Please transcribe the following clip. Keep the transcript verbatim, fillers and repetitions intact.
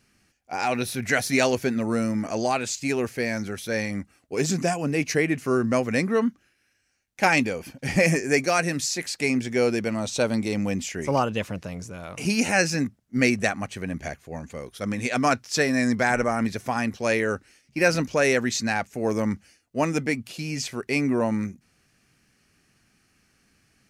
I'll just address the elephant in the room. A lot of Steeler fans are saying, well, isn't that when they traded for Melvin Ingram? Kind of. They got him six games ago. They've been on a seven-game win streak. It's a lot of different things, though. He hasn't made that much of an impact for him, folks. I mean, he, I'm not saying anything bad about him. He's a fine player. He doesn't play every snap for them. One of the big keys for Ingram